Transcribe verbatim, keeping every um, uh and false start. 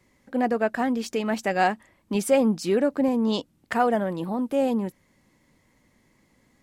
などが管理していましたが、にせんじゅうろくねんにカウラの日本庭園に